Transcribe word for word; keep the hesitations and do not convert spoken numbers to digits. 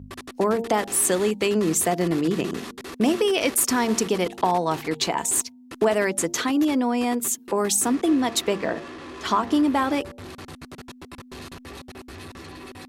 Or that silly thing you said in a meeting. Maybe it's time to get it all off your chest. Whether it's a tiny annoyance or something much bigger, talking about it